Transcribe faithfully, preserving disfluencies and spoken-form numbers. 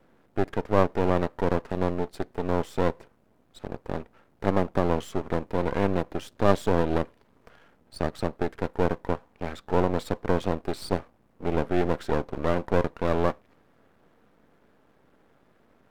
pitkät valtionlainakorothan on nyt sitten nousseet, sanotaan, tämän taloussuhdanteen ennätystasoille. Saksan pitkä korko lähes kolmessa prosentissa, milloin viimeksi oltu näin korkealla.